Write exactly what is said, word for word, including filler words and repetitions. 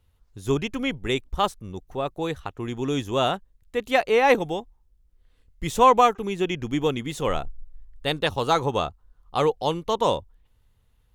যদি তুমি ব্ৰেকফাষ্ট নোখোৱাকৈ সাঁতুৰিবলৈ যোৱা তেতিয়া এয়াই হ'ব। পিছৰবাৰ তুমি যদি ডুবিব নিবিচৰা তেন্তে সজাগ হ'বা আৰু অন্ততঃ